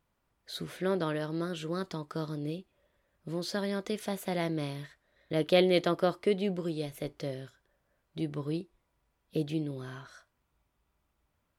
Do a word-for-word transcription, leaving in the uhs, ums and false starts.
soufflant dans leurs mains jointes encore nées, vont s'orienter face à la mer, laquelle n'est encore que du bruit à cette heure, du bruit et du noir.